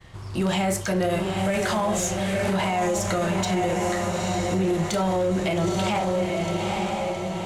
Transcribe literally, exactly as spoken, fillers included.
Your hair's gonna break off, your hair is going to look really dull and unkept.